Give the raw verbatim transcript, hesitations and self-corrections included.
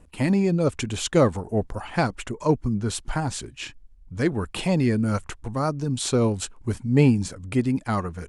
canny enough to discover or perhaps to open this passage. They were canny enough to provide themselves with means of getting out of it.